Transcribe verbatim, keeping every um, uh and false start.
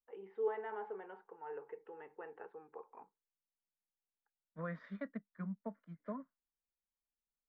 Y suena más o menos como a lo que tú me cuentas un poco. Pues fíjate que un poquito,